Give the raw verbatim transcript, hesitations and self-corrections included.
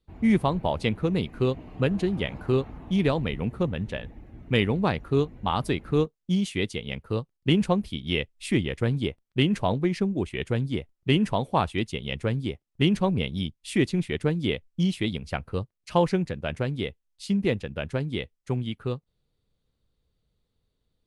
预防保健科内科、门诊眼科、医疗美容科门诊、美容外科、麻醉科、医学检验科、临床体液血液专业、临床微生物学专业、临床化学检验专业、临床免疫血清学专业、医学影像科、超声诊断专业、心电诊断专业、中医科。